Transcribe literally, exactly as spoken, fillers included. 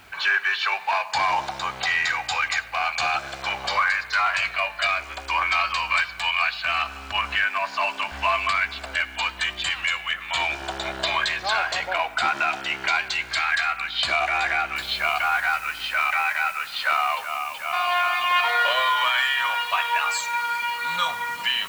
bicho papão, que eu vou lhe pagar. Concorrência recalcada, tornado vai esborrachar. Porque nosso alto-falante é potente, meu irmão. Concorrência recalcada, fica de cara no chão. Cara no chão, cara no chão, cara no chão. Ô aí, ô palhaço, não viu?